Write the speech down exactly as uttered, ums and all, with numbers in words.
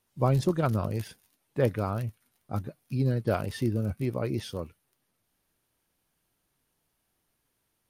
Faint o gannoedd, degau ac unedau sydd yn y rhifau isod?